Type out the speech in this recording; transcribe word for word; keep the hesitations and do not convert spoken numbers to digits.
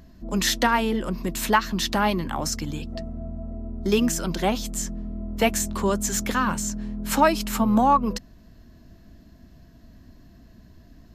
und steil und mit flachen Steinen ausgelegt. Links und rechts wächst kurzes Gras, feucht vom Morgentau